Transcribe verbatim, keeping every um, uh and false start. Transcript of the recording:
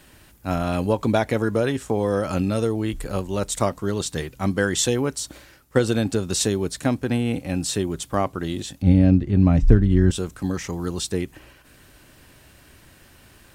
Uh, welcome back, everybody, for another week of Let's Talk Real Estate. I'm Barry Saywitz, president of the Saywitz Company and Saywitz Properties, and in my thirty years of commercial real estate,